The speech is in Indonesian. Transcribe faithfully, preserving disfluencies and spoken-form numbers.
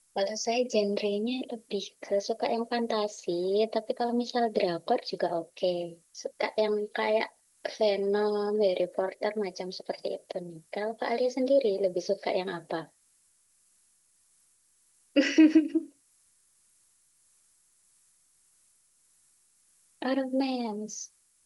Kalau saya genrenya lebih ke suka yang fantasi, tapi kalau misal drakor juga oke. Suka yang kayak Venom, Harry Potter, macam seperti itu nih. Kalau Kak Alia sendiri lebih suka yang apa? Ah, romance.